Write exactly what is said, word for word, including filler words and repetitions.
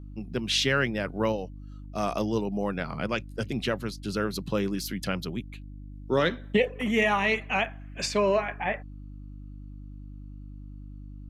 them sharing that role uh, a little more now. I like. I think Jeffers deserves to play at least three times a week. Right? Yeah. Yeah. I. I so I. I